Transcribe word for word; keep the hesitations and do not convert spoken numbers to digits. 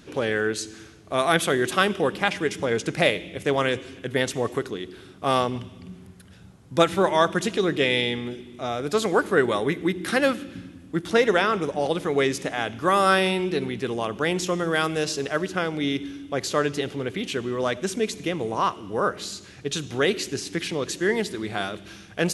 players, uh, I'm sorry, your time-poor, cash-rich players to pay if they want to advance more quickly. Um, but for our particular game, uh, that doesn't work very well. We, we kind of we played around with all different ways to add grind, and we did a lot of brainstorming around this. And every time we like started to implement a feature, we were like, this makes the game a lot worse. It just breaks this fictional experience that we have. And